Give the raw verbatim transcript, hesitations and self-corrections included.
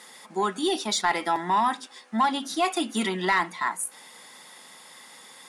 بوردی کشور دانمارک مالکیت گرینلند هست.